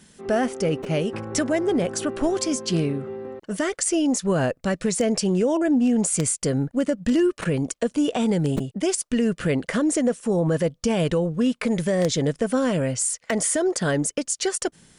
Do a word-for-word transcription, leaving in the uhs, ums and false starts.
birthday cake to when the next report is due. Vaccines work by presenting your immune system with a blueprint of the enemy. This blueprint comes in the form of a dead or weakened version of the virus, and sometimes it's just a